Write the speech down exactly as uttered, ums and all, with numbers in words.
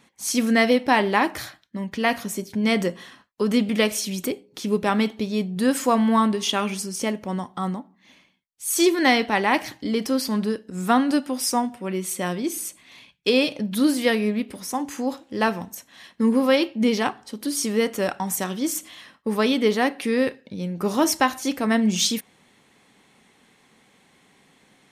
Si vous n'avez pas l'A C R, donc l'A C R c'est une aide au début de l'activité qui vous permet de payer deux fois moins de charges sociales pendant un an. Si vous n'avez pas l'A C R, les taux sont de vingt-deux pour cent pour les services et douze virgule huit pour cent pour la vente. Donc vous voyez déjà, surtout si vous êtes en service, vous voyez déjà qu'il y a une grosse partie quand même du chiffre